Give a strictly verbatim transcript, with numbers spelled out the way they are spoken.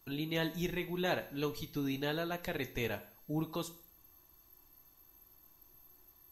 lineal irregular, longitudinal a la carretera, Urcos